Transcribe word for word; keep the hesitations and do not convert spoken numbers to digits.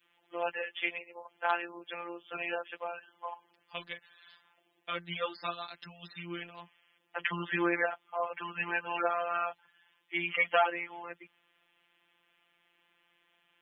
ဟုတ်ကဲ့ဒီဥစ္စာကအထူးစီဝေးနော်အထူးစီဝေးရအထူးစီဝေးတော့ဒီကိစ္စတွေကို